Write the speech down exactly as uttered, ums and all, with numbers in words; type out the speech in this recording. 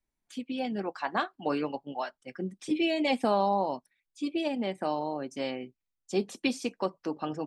티비엔으로 가나? 뭐 이런 거 본 것 같아. 근데 티비엔에서 티비엔에서 이제 제이티비씨 것도 방송